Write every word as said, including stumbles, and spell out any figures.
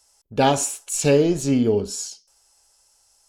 das Celsius,